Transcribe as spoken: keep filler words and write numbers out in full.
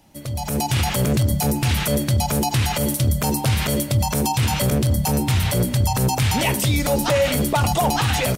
Mi aggiro per il parco.